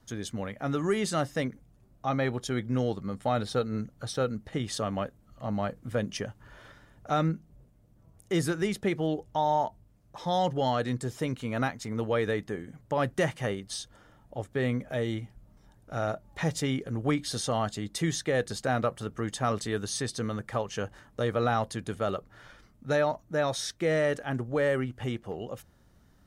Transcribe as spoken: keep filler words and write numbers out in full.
to this morning. And the reason I think I'm able to ignore them and find a certain a certain peace I might I might venture um, is that these people are hardwired into thinking and acting the way they do by decades of being a uh, petty and weak society, too scared to stand up to the brutality of the system and the culture they've allowed to develop. They are they are scared and wary people of